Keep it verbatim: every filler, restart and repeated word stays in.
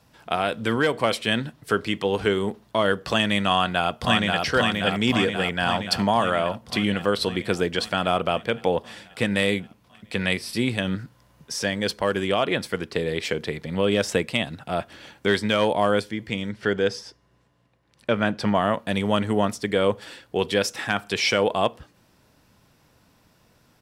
Uh, the real question for people who are planning on uh, planning on, uh, a trip planning immediately up, now, tomorrow, up, to Universal because they just found out about Pitbull, can they can they see him sing as part of the audience for the Today Show taping? Well, yes, they can. Uh, there's no R S V P ing for this event tomorrow. Anyone who wants to go will just have to show up